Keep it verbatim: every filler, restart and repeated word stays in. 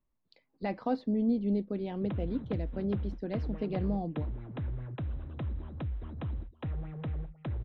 La crosse munie d'une épaulière métallique et la poignée-pistolet sont également en bois.